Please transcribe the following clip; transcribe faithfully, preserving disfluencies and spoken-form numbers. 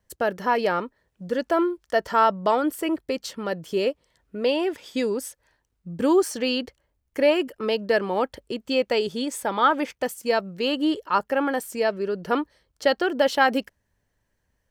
स्पर्धायां द्रुतं तथा बाउन्सिङ्ग् पिच् मध्ये Merv ह्यूस्, Bruce read, Craig McDermott इत्येतैः समाविष्टस्य वेगी आक्रमणस्य विरुद्धं चतुर्दशाधिक